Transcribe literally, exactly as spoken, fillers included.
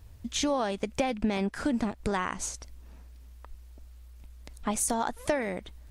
joy the dead men could not blast. I saw a third,